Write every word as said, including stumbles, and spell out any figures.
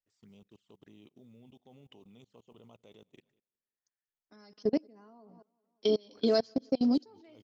conhecimento sobre o mundo como um todo, nem só sobre a matéria dele. Ah, que legal. É, eu acho que tem muito a ver